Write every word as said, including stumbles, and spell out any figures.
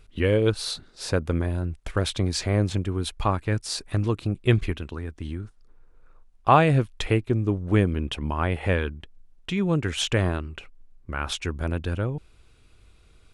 "Yes," said the man, thrusting his hands into his pockets and looking impudently at the youth. "I have taken the whim into my head. Do you understand, Master Benedetto?"